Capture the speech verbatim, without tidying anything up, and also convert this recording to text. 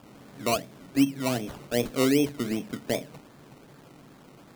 but each one was always to be success.